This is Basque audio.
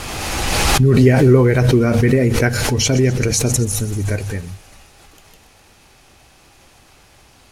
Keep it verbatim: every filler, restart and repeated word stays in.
Nuria lo geratu da bere aitak gosaria prestatzen zuen bitartean.